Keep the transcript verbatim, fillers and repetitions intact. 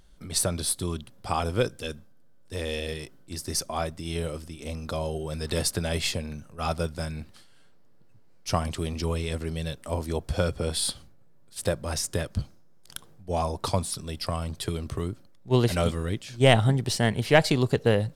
misunderstood part of it, that there is this idea of the end goal and the destination rather than trying to enjoy every minute of your purpose step by step while constantly trying to improve well, if and overreach. You, yeah, one hundred percent. If you actually look at the